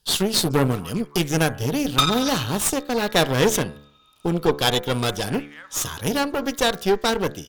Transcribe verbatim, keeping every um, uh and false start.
श्री सुब्रमण्यम एकजना धेरै रमाइला हास्य कलाकार रहेछन्। उनको कार्यक्रममा जानु साह्रै राम्रो विचार थियो पार्वती।